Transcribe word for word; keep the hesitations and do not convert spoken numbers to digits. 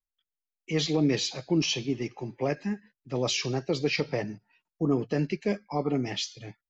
És la més aconseguida i completa de les sonates de Chopin, una autèntica obra mestra.